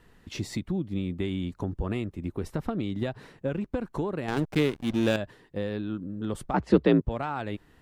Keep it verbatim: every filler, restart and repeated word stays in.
vicissitudini dei componenti di questa famiglia, eh, ripercorre anche il, eh, lo spazio temporale